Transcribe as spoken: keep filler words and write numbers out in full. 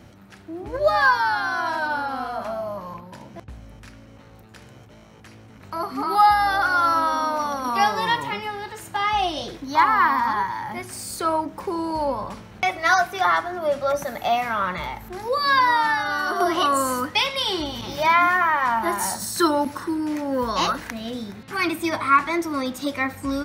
Whoa! Uh-huh. Whoa! They're a little tiny little spike. Yeah. Aww. That's so cool. Now let's see what happens when we blow some air on it. Whoa! It's spinning. Yeah. That's so cool. And pretty. We're going to see what happens when we take our flute